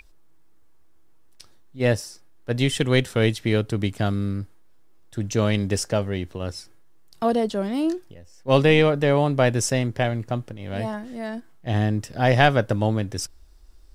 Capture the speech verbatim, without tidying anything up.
Yes, but you should wait for H B O to become to join Discovery Plus. Oh, they're joining? Yes. Well, they are they're owned by the same parent company, right? Yeah, yeah. And I have at the moment this